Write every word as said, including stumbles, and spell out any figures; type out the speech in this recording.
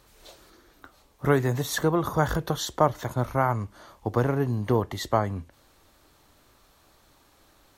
Roedd e'n ddisgybl chweched dosbarth ac yn rhan o Bererindod i Sbaen.